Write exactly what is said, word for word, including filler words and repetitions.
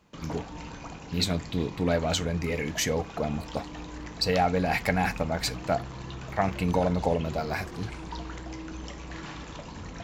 niin sanottu tulevaisuuden tier yksi joukkue, mutta se jää vielä ehkä nähtäväksi, että ranking kolme kolme tällä hetkellä.